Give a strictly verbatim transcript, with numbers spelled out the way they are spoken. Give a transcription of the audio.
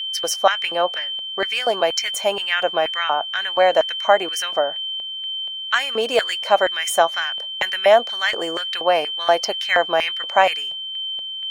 was flapping open, revealing my tits hanging out of my bra, unaware that the party was over. I immediately covered myself up, and the man politely looked away while I took care of my impropriety.